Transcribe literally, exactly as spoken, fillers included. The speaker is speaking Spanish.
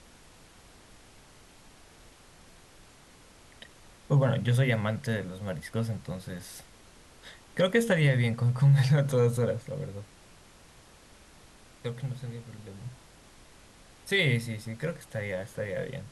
Pues bueno, yo soy amante de los mariscos, entonces creo que estaría bien con comerlo a todas horas, la verdad. Creo que no tendría problema. Sí, sí, sí, creo que estaría, estaría bien.